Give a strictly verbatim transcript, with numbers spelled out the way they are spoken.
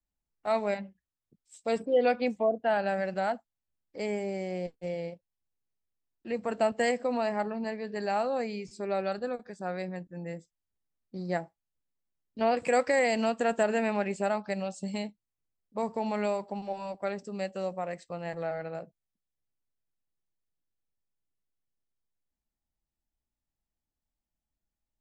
Ah, bueno. Pues sí, es lo que importa, la verdad. Eh, eh, lo importante es como dejar los nervios de lado y solo hablar de lo que sabes, ¿me entendés? Y ya. No, creo que no tratar de memorizar, aunque no sé vos cómo lo, cómo, cuál es tu método para exponer, la verdad.